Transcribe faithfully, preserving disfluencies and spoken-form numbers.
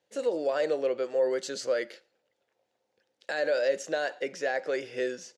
to the line a little bit more, which is like, I don't, it's not exactly his